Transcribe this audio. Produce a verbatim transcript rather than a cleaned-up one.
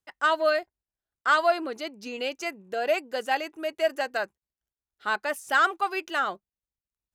आवय, आवय म्हजे जिणेचे दरेक गजालींत मेतेर जातात. हाका सामको वीटला हांव.